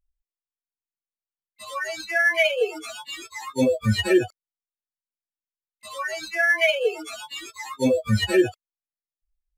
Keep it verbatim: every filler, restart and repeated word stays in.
What is your name? What is your name?